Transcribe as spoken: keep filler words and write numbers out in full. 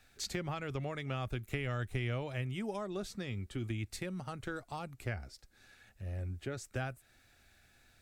It's Tim Hunter, the Morning Mouth at K R K O, and you are listening to the Tim Hunter Oddcast. And just that